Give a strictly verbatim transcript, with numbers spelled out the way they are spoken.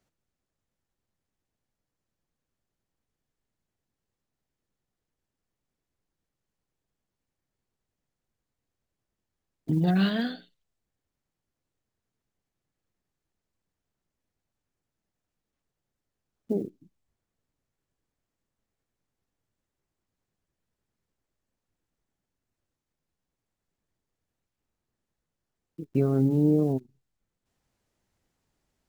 Ya. Dios mío.